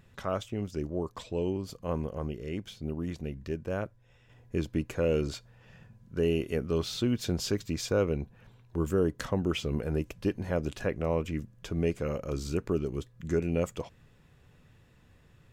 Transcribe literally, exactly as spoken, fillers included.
costumes. They wore clothes on the, on the apes, and the reason they did that is because they those suits in sixty-seven were very cumbersome, and they didn't have the technology to make a, a zipper that was good enough to